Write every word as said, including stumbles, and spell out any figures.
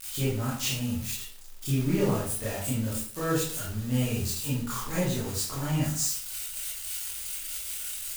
he had not changed. He realized that in the first amazed, incredulous glance.